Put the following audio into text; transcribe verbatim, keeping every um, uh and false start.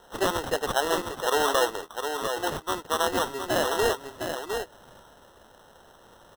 이제 당연히 바로 올라오는 바로 올라오는 그런 변함이 없는데 오늘